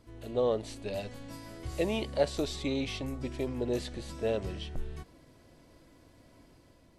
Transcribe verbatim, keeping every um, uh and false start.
announced that any association between meniscus damage